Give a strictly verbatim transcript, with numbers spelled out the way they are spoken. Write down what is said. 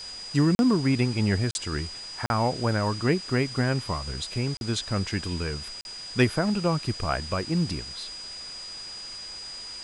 You remember reading in your history how, when our great-great-grandfathers came to this country to live, they found it occupied by Indians.